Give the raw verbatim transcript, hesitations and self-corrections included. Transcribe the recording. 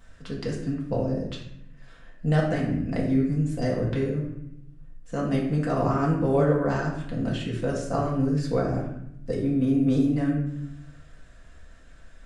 a distant voyage. Nothing that you can say or do shall make me go on board a raft unless you first solemnly swear that you mean me no